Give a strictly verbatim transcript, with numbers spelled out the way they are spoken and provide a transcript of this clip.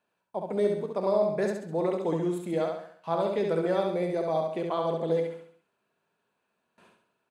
अपने तमाम best bowler को यूज़ किया। हालांकि दरमियान में जब आपके पावर प्ले